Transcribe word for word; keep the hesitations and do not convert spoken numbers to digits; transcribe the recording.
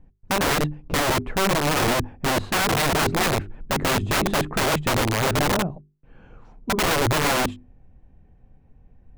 Others can turn around and sacrifice his life because Jesus Christ is alive and well. We're going to